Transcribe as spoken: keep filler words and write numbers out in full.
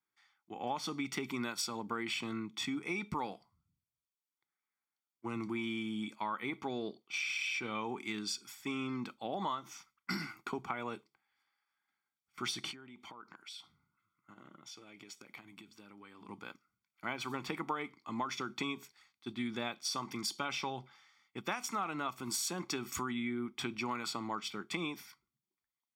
We'll also be taking that celebration to April, when we our April show is themed all month, Copilot for security partners. Uh, so I guess that kind of gives that away a little bit. All right, so we're going to take a break on March thirteenth to do that something special. If that's not enough incentive for you to join us on March thirteenth,